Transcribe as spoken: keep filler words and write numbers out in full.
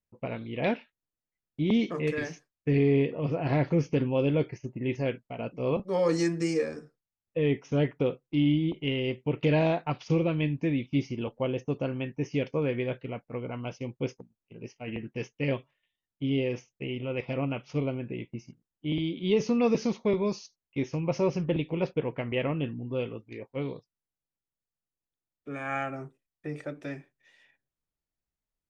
para mirar. Y Ok. este, o sea, ajá, justo el modelo que se utiliza para todo. Hoy en día. Exacto. Y eh, porque era absurdamente difícil, lo cual es totalmente cierto debido a que la programación, pues como que les falló el testeo. Y este, y lo dejaron absurdamente difícil. Y, y es uno de esos juegos que son basados en películas, pero cambiaron el mundo de los videojuegos. Claro. Fíjate.